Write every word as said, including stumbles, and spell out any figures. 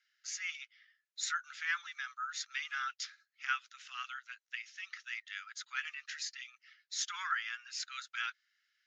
See, certain family members may not have the father that they think they do. It's quite an interesting story, and this goes back